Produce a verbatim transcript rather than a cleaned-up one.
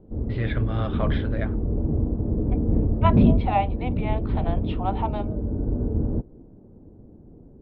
一些什么好吃的呀？那听起来你那边可能除了他们